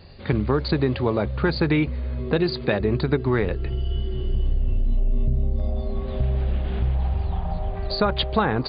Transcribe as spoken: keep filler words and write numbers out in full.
converts it into electricity that is fed into the grid. Such plants